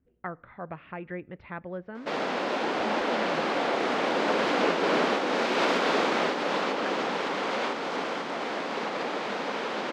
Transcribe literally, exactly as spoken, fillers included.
our carbohydrate metabolism.